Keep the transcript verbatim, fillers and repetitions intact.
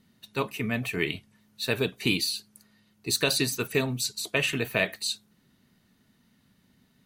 documentary, Severed Peace, discusses the film's special effects.